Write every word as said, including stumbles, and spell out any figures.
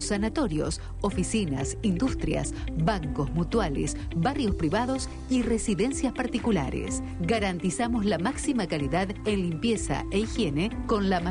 sanatorios, oficinas, industrias, bancos, mutuales, barrios privados y residencias particulares. Garantizamos la máxima calidad en limpieza e higiene con la